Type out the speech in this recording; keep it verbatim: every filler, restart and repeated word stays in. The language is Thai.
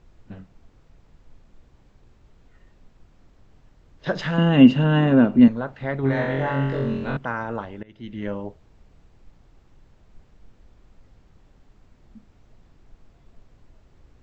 อืมใช่ใช่ใช่แบบอย่างรักแท้ดูแลยากจนน้ำตาไหลเลยทีเดียว